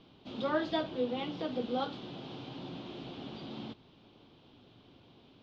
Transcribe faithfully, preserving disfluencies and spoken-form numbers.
Doors that prevents of the blood